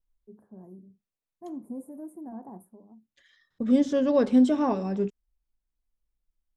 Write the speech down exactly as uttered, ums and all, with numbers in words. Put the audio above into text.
可以。那你平时都去哪儿打球啊？我平时如果天气好的话就